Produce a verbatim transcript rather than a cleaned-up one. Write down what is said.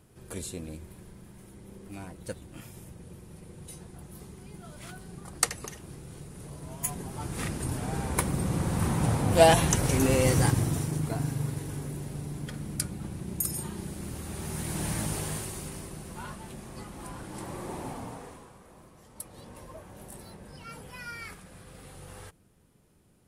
Di sini macet. Ya, ini tak buka.